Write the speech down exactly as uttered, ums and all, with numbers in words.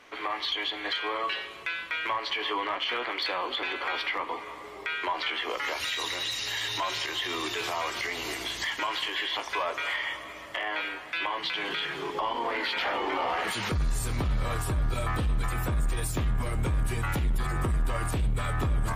Monsters in this world. Monsters who will not show themselves and who cause trouble. Monsters who abduct children. Monsters who devour dreams. Monsters who suck blood. And monsters who always tell lies.